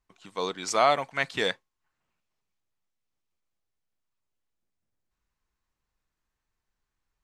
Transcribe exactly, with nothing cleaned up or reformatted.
Que valorizaram? Como é que é?